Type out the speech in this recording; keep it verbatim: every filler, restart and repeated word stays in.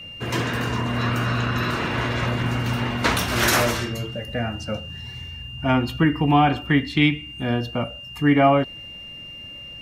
And it goes back down. So um, it's a pretty cool mod. It's pretty cheap. Uh, it's about three dollars.